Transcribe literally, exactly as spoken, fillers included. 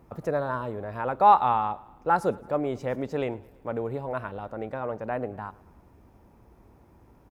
พิจารณาอยู่นะฮะแล้วก็ล่าสุดก็มีเชฟมิชลินมาดูที่ห้องอาหารเราตอนนี้ก็กำลังจะได้หนึ่งดาว